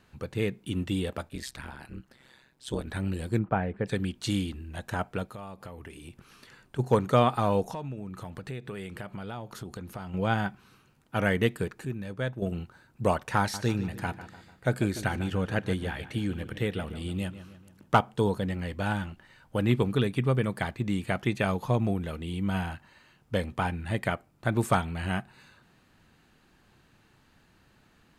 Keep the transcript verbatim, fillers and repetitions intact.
ประเทศอินเดียปากีสถานส่วนทางเหนือขึ้นไปก็จะมีจีนนะครับแล้วก็เกาหลีทุกคนก็เอาข้อมูลของประเทศตัวเองครับมาเล่าสู่กันฟังว่าอะไรได้เกิดขึ้นในแวดวง broadcasting นะครับก็คือสถานีโทรทัศน์ใหญ่ๆที่อยู่ในประเทศเหล่านี้เนี่ยปรับตัวกันยังไงบ้างวันนี้ผมก็เลยคิดว่าเป็นโอกาสที่ดีครับที่จะเอาข้อมูลเหล่านี้มาแบ่งปันให้กับท่านผู้ฟังนะฮะ